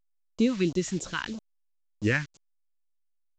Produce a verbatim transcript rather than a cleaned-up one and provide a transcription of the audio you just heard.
Det er jo vel det centrale. Ja.